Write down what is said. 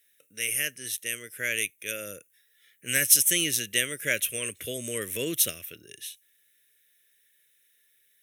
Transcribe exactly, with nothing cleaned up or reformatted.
they had this Democratic, uh, and that's the thing is the Democrats want to pull more votes off of this.